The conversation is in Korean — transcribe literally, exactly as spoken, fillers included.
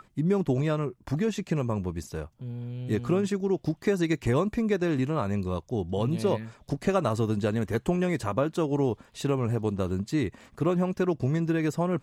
임명 동의안을 부결시키는 방법이 있어요. 음. 예, 그런 식으로 국회에서 이게 개헌 핑계될 일은 아닌 것 같고 먼저 네. 국회가 나서든지 아니면 대통령이 자발적으로 실험을 해본다든지 그런 형태로 국민들에게 선을